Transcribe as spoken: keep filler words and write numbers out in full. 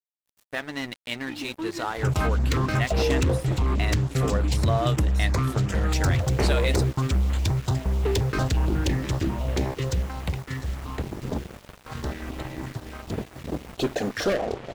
feminine energy, desire for connection and for love and for nurturing. So it's to control.